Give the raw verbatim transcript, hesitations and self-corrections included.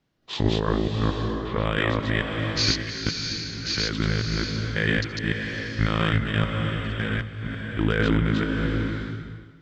Four, five, six, seven, eight, nine, eleven.